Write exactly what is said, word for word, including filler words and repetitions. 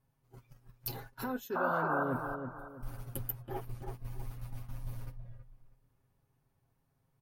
How should I know?